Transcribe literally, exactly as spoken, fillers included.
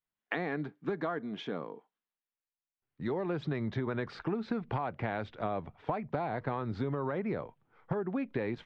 and The Garden Show. You're listening to an exclusive podcast of Fight Back on Zoomer Radio, heard weekdays